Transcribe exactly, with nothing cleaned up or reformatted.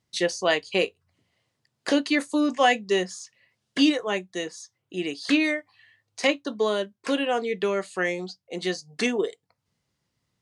just like, hey, cook your food like this, eat it like this, eat it here, take the blood, put it on your door frames, and just do it.